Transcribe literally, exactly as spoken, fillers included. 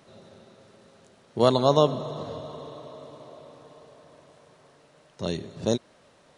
والغضب طيب